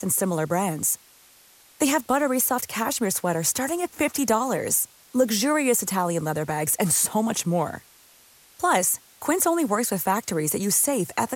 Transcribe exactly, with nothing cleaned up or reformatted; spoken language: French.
and similar brands. They have buttery soft cashmere sweaters starting at fifty dollars, luxurious Italian leather bags, and so much more. Plus, Quince only works with factories that use safe, ethical